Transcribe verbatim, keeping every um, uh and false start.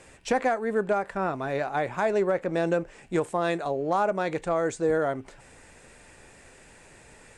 check out reverb dot com. I, I highly recommend them. You'll find a lot of my guitars there. I'm